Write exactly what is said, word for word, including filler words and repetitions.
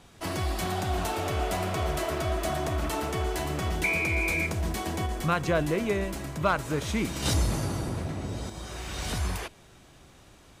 مجله ورزشی